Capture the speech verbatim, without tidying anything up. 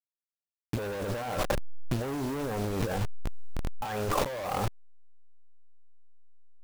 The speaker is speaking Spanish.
De verdad, muy bien, amiga. Ainhoa.